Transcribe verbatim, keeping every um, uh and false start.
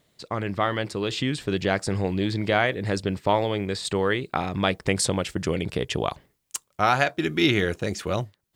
on environmental issues for the Jackson Hole News and Guide and has been following this story. Uh, Mike, thanks so much for joining K H O L. Uh, happy to be here. Thanks, Will.